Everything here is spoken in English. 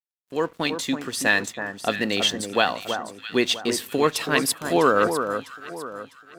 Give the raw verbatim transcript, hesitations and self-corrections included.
four point two percent of the nation's wealth, which is four times poorer